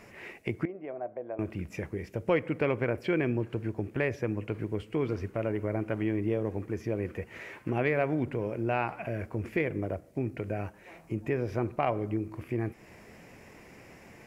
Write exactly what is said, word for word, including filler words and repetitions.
E quindi è una bella notizia questa. Poi tutta l'operazione è molto più complessa, è molto più costosa, si parla di quaranta milioni di euro complessivamente, ma aver avuto la eh, conferma appunto da Intesa San Paolo di un finanziamento